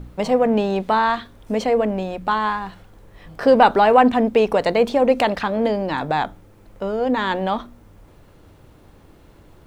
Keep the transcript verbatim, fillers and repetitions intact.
ไม่ใช่วันนี้ป้าไม่ใช่วันนี้ป้าคือแบบร้อยวันพันปีกว่าจะได้เที่ยวด้วยกันครั้งหนึ่งอ่ะแบบเออนานเนาะ